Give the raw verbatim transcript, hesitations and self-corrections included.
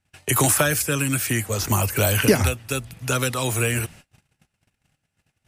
Ik kon vijf tellen in een vierkwartsmaat krijgen. Ja. En dat, dat, daar werd overheen.